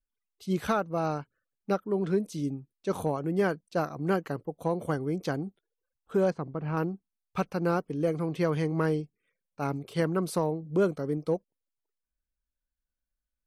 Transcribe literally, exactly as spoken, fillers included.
ที่คาดว่านักลงทุนจีนจะขออนุญาตจากอำนาจการปกครองแขวงเวียงจันทน์เพื่อสัมปทานพัฒนาเป็นแหล่งท่องเที่ยวแห่งใหม่ตามแคมป์น้ำซองเบื้องตะวันตก